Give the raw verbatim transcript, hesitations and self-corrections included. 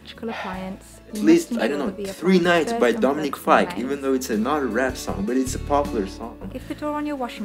Appliance. At least, I don't know, Three Nights by Dominic Fike, even though it's not a rap song, but it's a popular song. If the door on your washing